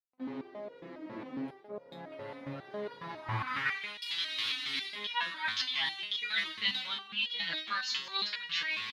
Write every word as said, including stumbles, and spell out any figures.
Arrest can be cured within one week in a first world country.